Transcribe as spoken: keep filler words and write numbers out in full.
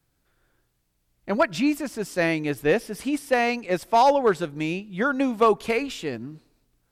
And what Jesus is saying is this, is he's saying, as followers of me, your new vocation